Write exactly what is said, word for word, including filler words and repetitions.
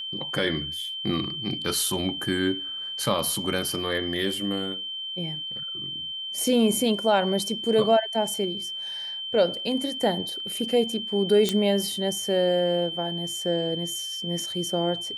Ok, mas hum, assumo que, sei lá, a segurança não é a mesma. É. Sim, sim, claro, mas tipo por agora está a ser isso. Pronto, entretanto, fiquei tipo dois meses nessa, vá, nessa, nesse, nesse resort